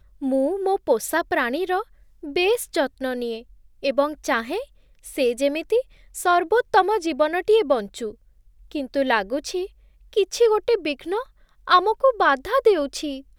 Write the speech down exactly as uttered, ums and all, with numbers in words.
ମୁଁ ମୋ ପୋଷା ପ୍ରାଣୀର ବେଶ୍ ଯତ୍ନ ନିଏ ଏବଂ ଚାହେଁ ସେ ଯେମିତି ସର୍ବୋତ୍ତମ ଜୀବନଟିଏ ବଞ୍ଚୁ, କିନ୍ତୁ ଲାଗୁଛି କିଛି ଗୋଟେ ବିଘ୍ନ ଆମକୁ ବାଧା ଦେଉଛି।